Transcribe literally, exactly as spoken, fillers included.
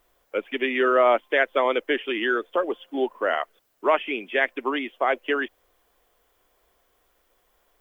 Let's give you your uh, stats on officially here. Let's start with Schoolcraft. Rushing, Jack DeVries, five carries,